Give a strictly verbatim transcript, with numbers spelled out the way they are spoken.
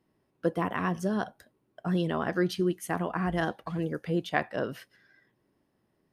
but that adds up. Uh, you know, every two weeks that'll add up on your paycheck of